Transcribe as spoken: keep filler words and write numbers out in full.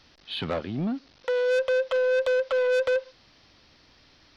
שברים